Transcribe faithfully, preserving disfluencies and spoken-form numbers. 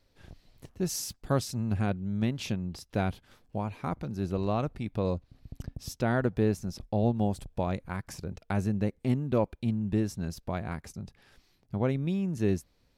This person had mentioned that what happens is a lot of people start a business almost by accident, as in they end up in business by accident. And what he means is